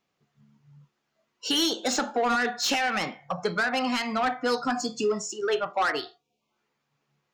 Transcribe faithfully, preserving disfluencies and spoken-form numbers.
He is a former chairman of the Birmingham Northfield constituency Labour Party.